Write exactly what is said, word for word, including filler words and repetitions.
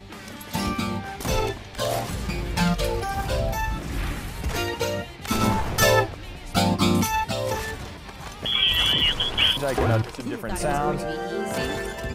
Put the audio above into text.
I can have some different sounds.